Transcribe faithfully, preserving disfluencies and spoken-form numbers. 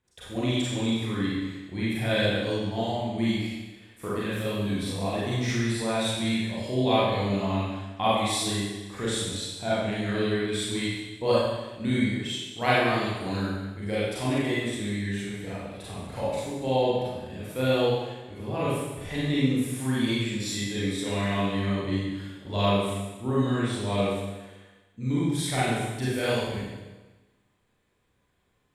twenty twenty-three. We've had a long week for N F L news. A lot of injuries last week, a whole lot going on. Obviously, Christmas happening earlier this week, but New Year's right around the corner. We've got a ton of games New Year's. We've got a ton of college football, a ton of N F L. We have a lot of pending free agency things going on in the M L B. A lot of rumors, a lot of moves kind of developing.